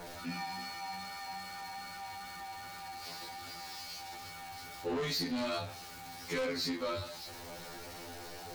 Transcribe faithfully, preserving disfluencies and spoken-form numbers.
voisimme kärsivä